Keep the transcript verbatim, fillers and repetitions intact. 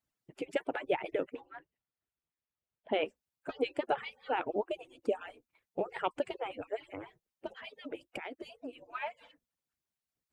chưa chắc là bà dạy được luôn á. Thiệt, có những cái tao thấy nó là ủa cái gì vậy trời? Ủa nó học tới cái này rồi đó hả? Tao thấy nó bị cải tiến nhiều quá.